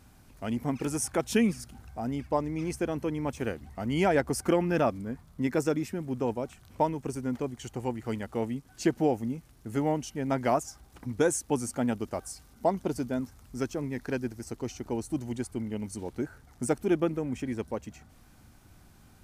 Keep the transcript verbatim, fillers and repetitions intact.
ani pan prezes Kaczyński, ani pan minister Antoni Macierewicz, ani ja jako skromny radny nie kazaliśmy budować panu prezydentowi Krzysztofowi Hojniakowi ciepłowni wyłącznie na gaz bez pozyskania dotacji. Pan prezydent zaciągnie kredyt w wysokości około sto dwadzieścia milionów złotych, za który będą musieli zapłacić